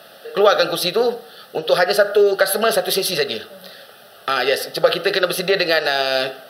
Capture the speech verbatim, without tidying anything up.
keluarkan kursi tu untuk hanya satu customer, satu sesi saja. Ah, yes, sebab kita kena bersedia dengan uh,